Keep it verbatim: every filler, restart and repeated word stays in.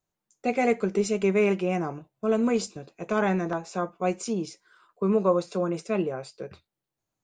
Tegelikult isegi veelgi enam - olen mõistnud, et areneda saab vaid siis, kui mugavustsoonist välja astud.